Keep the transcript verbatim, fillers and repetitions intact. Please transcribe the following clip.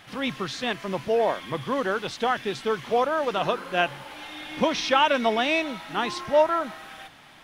three percent from the floor. Magruder to start this third quarter with a hook, that push shot in the lane. Nice floater.